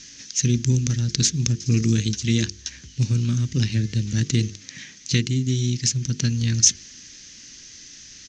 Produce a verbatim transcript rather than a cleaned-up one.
seribu empat ratus empat puluh dua Hijriah. Mohon maaf lahir dan batin. Jadi di kesempatan yang